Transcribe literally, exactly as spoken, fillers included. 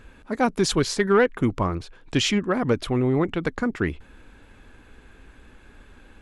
I got this with cigarette coupons to shoot rabbits when we went to the country.